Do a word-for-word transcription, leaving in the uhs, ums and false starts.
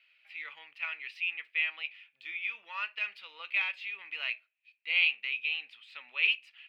to your hometown, you're seeing your family. Do you want them to look at you and be like, dang, they gained some weight?